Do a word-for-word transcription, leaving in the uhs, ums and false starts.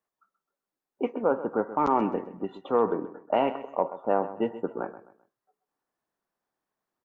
It was a profoundly disturbing act of self-discipline.